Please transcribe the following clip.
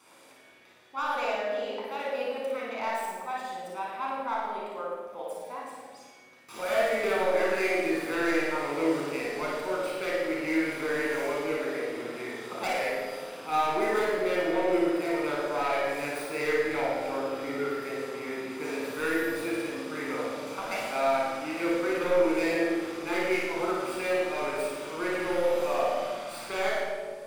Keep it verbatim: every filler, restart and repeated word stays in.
While at A R P, I thought it would be a good time to ask some questions about how to properly torque bolts and fasteners. Well, as you know, everything is varying on the lubricant. What torque spec we use varies on what lubricant we use. Okay. Uh, we recommend one lubricant with our Pride, and that's the A R P All-Torque, the new lubricant we use, because it's very consistent preload. Okay. Uh, you do preload within ninety-eight to one hundred percent of its original uh, spec.